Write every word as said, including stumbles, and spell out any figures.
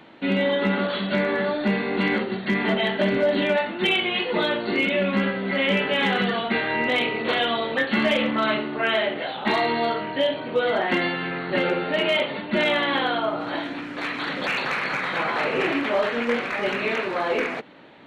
Welcome to Sing Your Life.